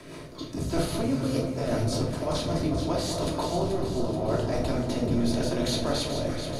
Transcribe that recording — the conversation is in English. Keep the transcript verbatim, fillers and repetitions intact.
The freeway ends approximately west of Collier Boulevard and continues as an expressway.